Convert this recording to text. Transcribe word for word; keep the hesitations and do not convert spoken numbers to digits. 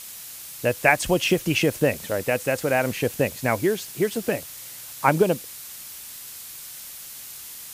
That that's what Shifty Schiff thinks, right? That's that's what Adam Schiff thinks. Now here's here's the thing. I'm gonna